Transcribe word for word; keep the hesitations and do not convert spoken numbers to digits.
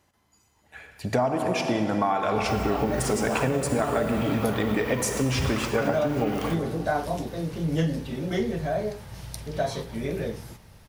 Die dadurch entstehende malerische Wirkung ist das Erkennungsmerkmal gegenüber dem geätzten Strich der Radierung.